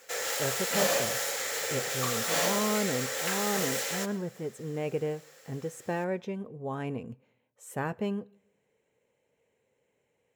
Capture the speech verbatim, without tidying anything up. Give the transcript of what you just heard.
repetition. It dreams on and on and on with its negative and disparaging whining, sapping